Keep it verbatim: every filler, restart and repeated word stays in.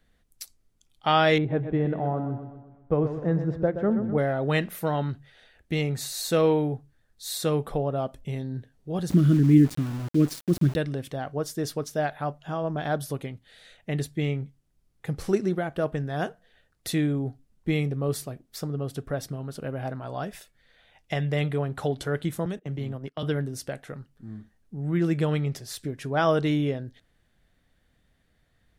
I have been on both ends of the spectrum, where I went from being so, so caught up in what is my hundred meter time? What's what's my deadlift at? What's this? What's that? How how are my abs looking? And just being completely wrapped up in that, to being the most, like, some of the most depressed moments I've ever had in my life, and then going cold turkey from it and being on the other end of the spectrum, mm. really going into spirituality and